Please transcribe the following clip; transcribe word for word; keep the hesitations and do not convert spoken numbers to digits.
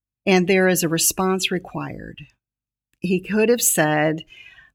and there is a response required. He could have said,